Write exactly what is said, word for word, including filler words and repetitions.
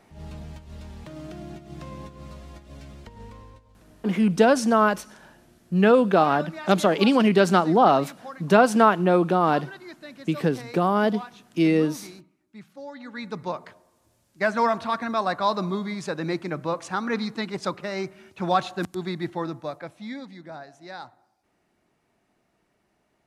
Who does not know God, I'm sorry, anyone who does not love does not know God because God is... Before you read the book. You guys know what I'm talking about? Like all the movies that they make into books. How many of you think it's okay to watch the movie before the book? A few of you guys, yeah.